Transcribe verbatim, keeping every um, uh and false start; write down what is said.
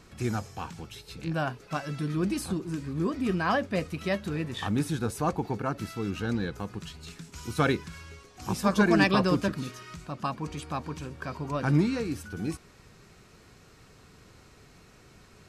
Tina Papučić je. Da, pa ljudi su, ljudi nalepe etiketu, vidiš. A misliš da svako ko prati svoju ženu je Papučić? U stvari, i svako ko ne gleda utakmicu. Pa Papučić, Papučić, kako god. A nije isto, mislim.